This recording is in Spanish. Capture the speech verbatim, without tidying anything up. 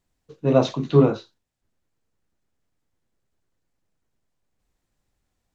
de las culturas.